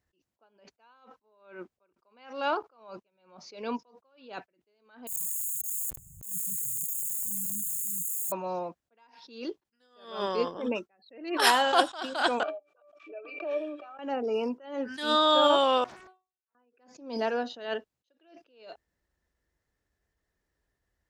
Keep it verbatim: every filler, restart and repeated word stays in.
y cuando estaba por, por comerlo, como que me emocioné un poco y apreté de más el... como frágil, no. Se rompió, se me cayó el helado, así como, lo vi caer en cámara lenta en el no. piso. Ay, casi me largo a llorar. Yo creo que